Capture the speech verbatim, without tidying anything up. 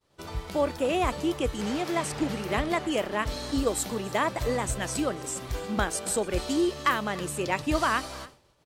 Porque he aquí que tinieblas cubrirán la tierra y oscuridad las naciones, mas sobre ti amanecerá Jehová